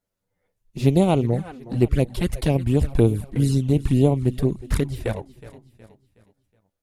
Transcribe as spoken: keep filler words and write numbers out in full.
Généralement, les plaquettes carbure peuvent usiner plusieurs métaux très différents.